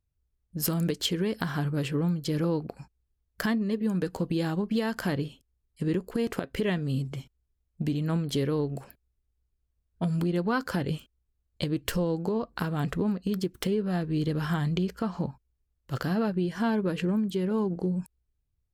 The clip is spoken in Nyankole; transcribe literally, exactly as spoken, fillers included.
zombekirwe aha rubaju rw'omugyera ogu kandi n'ebyombeko byabo bya kare ebirikwetwa piramide biri n'omugyera ogu. Omu bwire bwa kare ebitoogo abantu b'omu Egypt ei babiire bahandiikaho bakaba babiiha aha rubaju rw'omugyera ogu.